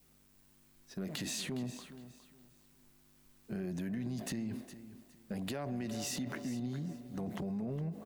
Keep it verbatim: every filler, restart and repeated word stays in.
C'est la question euh, de l'unité. Garde mes disciples unis dans ton nom.